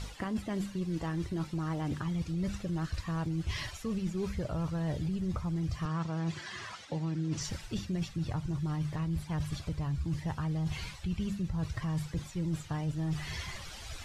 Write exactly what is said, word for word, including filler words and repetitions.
Ganz, ganz lieben Dank nochmal an alle, die mitgemacht haben, sowieso für eure lieben Kommentare. Und ich möchte mich auch nochmal ganz herzlich bedanken für alle, die diesen Podcast beziehungsweise